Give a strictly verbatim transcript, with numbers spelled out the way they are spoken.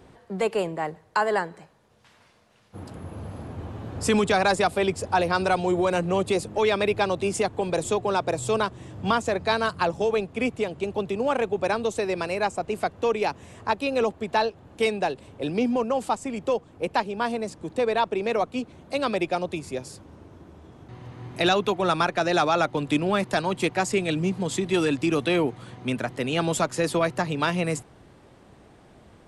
de Kendall. Adelante. Sí, muchas gracias, Félix. Alejandra, muy buenas noches. Hoy América Noticias conversó con la persona más cercana al joven Cristian, quien continúa recuperándose de manera satisfactoria aquí en el hospital Kendall. El mismo no facilitó estas imágenes que usted verá primero aquí en América Noticias. El auto con la marca de la bala continúa esta noche casi en el mismo sitio del tiroteo. Mientras teníamos acceso a estas imágenes,